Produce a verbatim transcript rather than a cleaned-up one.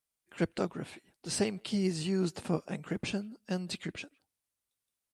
Cryptography: The same key is used for encryption and decryption.